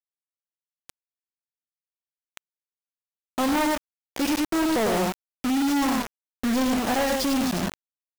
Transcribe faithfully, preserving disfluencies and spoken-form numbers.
Она перепутала меня, день рождения.